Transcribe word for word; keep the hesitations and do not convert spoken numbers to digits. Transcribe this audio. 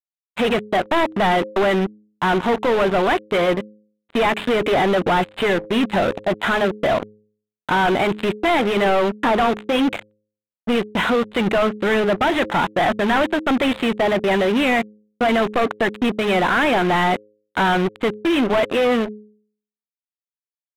take a step back that when um, Hochul was elected, she actually at the end of last year vetoed a ton of bills. Um, and she said, you know, I don't think these bills should go through the budget process. And that was just something she said at the end of the year. So I know folks are keeping an eye on that um, to see what is